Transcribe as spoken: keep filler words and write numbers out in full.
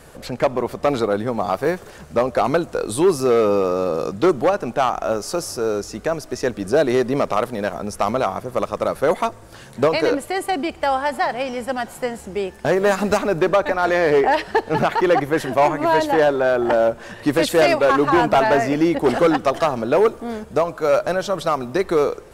باش نكبروا في الطنجره اليوم عفاف. دونك عملت زوز دو بواط نتاع صوص سيكام سبيسيال بيتزا اللي هي ديما تعرفني نستعملها عفاف على خاطرها فاوحه. دونك انا مستانسه بيك توا هزار هي اللي زعما تستانس بيك. هي لا احنا الديبا كان عليها هي. نحكي لك كيفاش مفوحه كيفاش فيها كيفاش فيها اللوجوم تاع البازيليك والكل تلقاها من الاول. دونك انا شنو باش نعمل ديك